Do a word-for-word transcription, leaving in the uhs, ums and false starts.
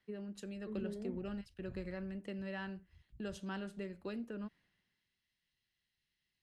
tenido mucho miedo con los Ujú. tiburones, pero que realmente no eran los malos del cuento, ¿no?